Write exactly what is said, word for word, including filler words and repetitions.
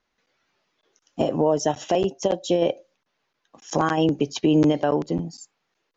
It was a fighter jet flying between the buildings.